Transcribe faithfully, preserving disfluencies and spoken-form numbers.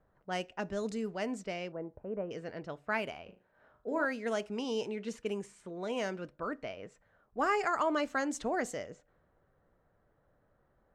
like a bill due Wednesday when payday isn't until Friday. Or you're like me and you're just getting slammed with birthdays. Why are all my friends Tauruses?